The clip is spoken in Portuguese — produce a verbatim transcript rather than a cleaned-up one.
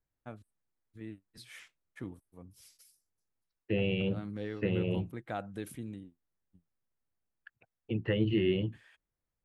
aviso chuva. Então é Sim, meio, meio sim, complicado definir. entendi.